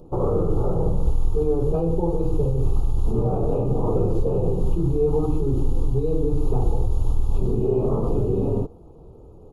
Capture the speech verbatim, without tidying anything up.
We are thankful this day. We are thankful this day to be able to be in this temple. To be able to be in